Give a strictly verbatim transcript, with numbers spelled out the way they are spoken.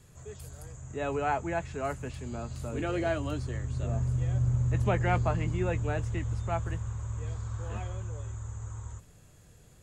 Fishing, right? Yeah, we are, we actually are fishing though. So we know the guy who lives here, so. Yeah. yeah. It's my grandpa. He, he like landscaped this property.